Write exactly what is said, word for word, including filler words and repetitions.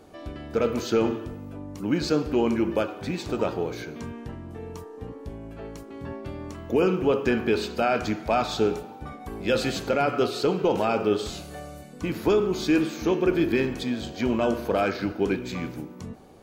Tradução: Luiz Antônio Batista da Rocha. Quando a tempestade passa e as estradas são domadas, e vamos ser sobreviventes de um naufrágio coletivo.